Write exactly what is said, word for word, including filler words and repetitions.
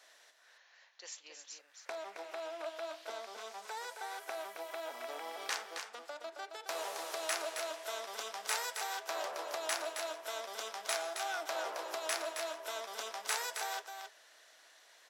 des Lebens.